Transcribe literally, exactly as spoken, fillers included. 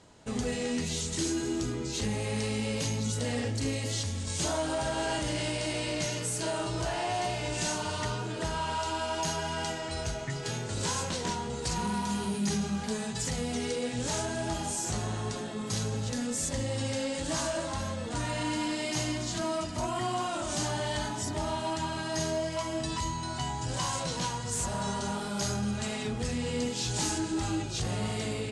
Wish to change their ditch, but it's a way of life. Tinker, tailor, soldier, sailor, rich or poor man's wife. Some may wish to change.